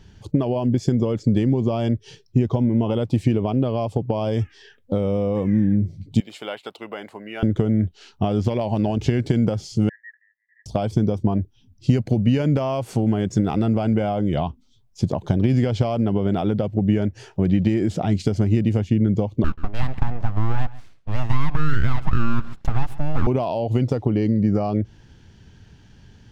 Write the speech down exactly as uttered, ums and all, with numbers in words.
Aber ein bisschen soll es ein Demo sein. Hier kommen immer relativ viele Wanderer vorbei, ähm, die dich vielleicht darüber informieren können. Also es soll auch noch ein Schild hin, dass wenn wir reif sind, dass man hier probieren darf, wo man jetzt in den anderen Weinbergen, ja, ist jetzt auch kein riesiger Schaden, aber wenn alle da probieren. Aber die Idee ist eigentlich, dass man hier die verschiedenen Sorten probieren kann. Oder auch Winzerkollegen, die sagen,